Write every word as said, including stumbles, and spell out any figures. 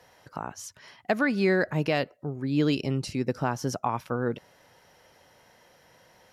class. Every year I get really into the classes offered